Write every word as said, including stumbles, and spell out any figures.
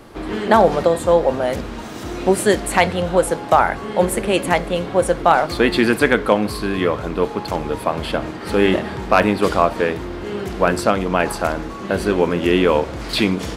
嗯、那我们都说我们不是餐厅或是 bar，、嗯、我们是可以餐厅或是 bar。所以其实这个公司有很多不同的方向，所以白天做咖啡，晚上有卖餐，但是我们也有进